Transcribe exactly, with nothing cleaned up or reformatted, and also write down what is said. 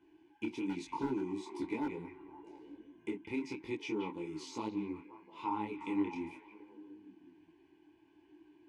Each of these clues, together, it paints a picture of a sudden, high-energy